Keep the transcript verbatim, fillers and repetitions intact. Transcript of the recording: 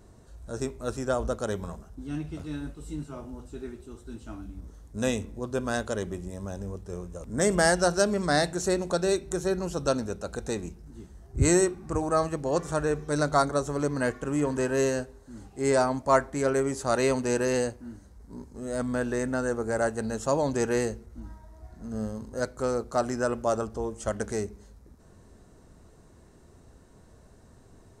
ਅਸੀਂ ਅਸੀਂ ਤਾਂ ਆਪਦਾ ਘਰੇ ਬਣਾਉਣਾ। ਯਾਨੀ ਕਿ ਤੁਸੀਂ ਇਨਸਾਫ ਮੋਰਚੇ ਦੇ ਵਿੱਚ ਉਸ ਦਿਨ ਸ਼ਾਮਿਲ ਨਹੀਂ ਹੋ? ਨਹੀਂ, ਉਹਦੇ ਮੈਂ ਘਰੇ ਬਿਜੀ ਹਾਂ, ਮੈਂ ਨਹੀਂ ਉੱਤੇ ਹੋ ਜਾ ਨਹੀਂ ਮੈਂ ਦੱਸਦਾ ਵੀ ਮੈਂ ਕਿਸੇ ਨੂੰ ਕਦੇ ਕਿਸੇ ਨੂੰ ਸੱਦਾ ਨਹੀਂ ਦਿੱਤਾ ਕਿਤੇ ਵੀ। ਇਹ ਪ੍ਰੋਗਰਾਮ 'ਚ ਬਹੁਤ ਸਾਡੇ ਪਹਿਲਾਂ ਕਾਂਗਰਸ ਵਾਲੇ ਮਿਨਿਸਟਰ ਵੀ ਆਉਂਦੇ ਰਹੇ ਆ, ਇਹ ਆਮ ਪਾਰਟੀ ਵਾਲੇ ਵੀ ਸਾਰੇ ਆਉਂਦੇ ਰਹੇ ਆ, ਐਮ ਐਲ ਏ ਇਹਨਾਂ ਦੇ ਵਗੈਰਾ ਜਿੰਨੇ ਸਭ ਆਉਂਦੇ ਰਹੇ। ਇੱਕ ਅਕਾਲੀ ਦਲ ਬਾਦਲ ਤੋਂ ਛੱਡ ਕੇ